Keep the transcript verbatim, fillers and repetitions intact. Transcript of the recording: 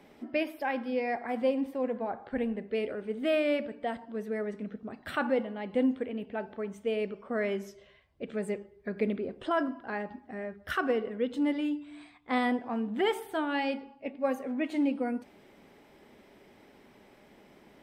Best idea, I then thought about putting the bed over there, but that was where I was going to put my cupboard, and I didn't put any plug points there because it was a, a, going to be a plug a, a cupboard originally. And on this side, it was originally going to